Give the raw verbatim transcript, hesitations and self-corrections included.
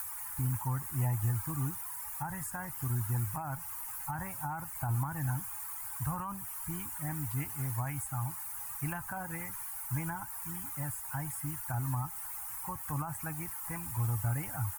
Pin code ᱮᱭᱟᱭ ᱜᱮᱞ ᱛᱩᱨᱩᱭ ᱟᱨᱮ ᱥᱟᱭ ᱛᱩᱨᱩᱭ ᱜᱮᱞ ᱵᱟᱨ ᱟᱨᱮ ᱟᱨ ᱛᱟᱞᱢᱟ ᱨᱮᱱᱟᱜ ᱫᱷᱚᱨᱚᱱ ᱯᱤ ᱮᱢ ᱡᱮ ᱮ ᱳᱣᱟᱭ ᱥᱟᱶ ᱮᱞᱟᱠᱟ ᱨᱮ ᱢᱮᱱᱟᱜ ᱤ ᱮᱥ ᱟᱭ ᱥᱤ ᱛᱟᱞᱢᱟ ᱠᱚ ᱛᱚᱞᱟᱥ ᱞᱟᱹᱜᱤᱫ ᱛᱮᱢ ᱜᱚᱲᱚ ᱫᱟᱲᱮᱭᱟᱜᱼᱟ?